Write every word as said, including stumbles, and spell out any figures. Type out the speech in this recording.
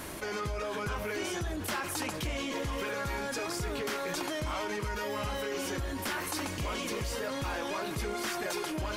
All over the place. I feel intoxicated. Feeling intoxicated. I don't even know where I'm facing. One two step, I one two step, one